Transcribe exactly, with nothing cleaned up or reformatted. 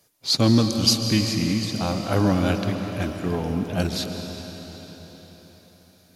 Some of the species are aromatic and grown as